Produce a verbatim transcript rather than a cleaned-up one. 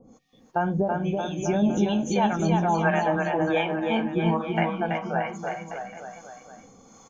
Panzer Division iniziarono a muovere verso oriente di Morfetta Sud.